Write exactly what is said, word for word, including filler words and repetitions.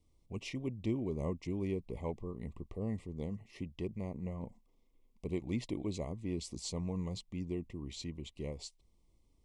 What she would do without Juliet to help her in preparing for them, she did not know, but at least it was obvious that someone must be there to receive his guest.